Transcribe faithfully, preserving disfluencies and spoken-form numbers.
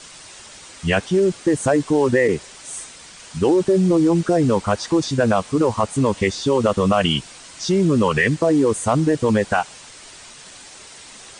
野球って最高です。同点のよんかいの勝ち越しだがプロ初の決勝打となり、チームの連敗をさんで止めた。